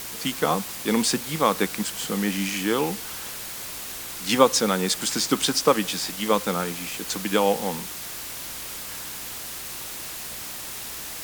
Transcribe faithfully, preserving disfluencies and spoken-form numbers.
týkat, jenom se dívat, jakým způsobem Ježíš žil, dívat se na něj. Zkuste si to představit, že se díváte na Ježíše, co by dělal on.